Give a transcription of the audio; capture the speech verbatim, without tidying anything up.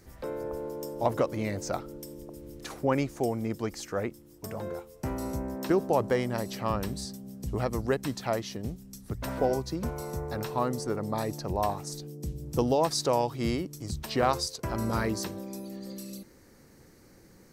I've got the answer. twenty-four Niblick Street, Wodonga. Built by B and H Homes, who have a reputation for quality and homes that are made to last. The lifestyle here is just amazing.